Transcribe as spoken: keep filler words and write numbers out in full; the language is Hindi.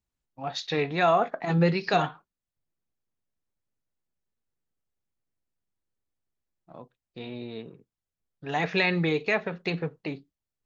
ऑस्ट्रेलिया और अमेरिका। ओके। लाइफ लाइन भी है क्या, फिफ्टी फिफ्टी?